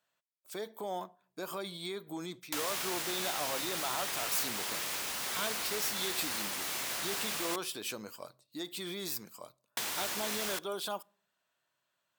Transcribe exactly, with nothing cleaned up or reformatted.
فکر کن بخوای یه گونی پیاز رو بین اهالی محل تقسیم بکنی، هر کسی یه چیزی میگه، یکی درشتشو میخواد، یکی ریز میخواد، حتما یه مقدارش هم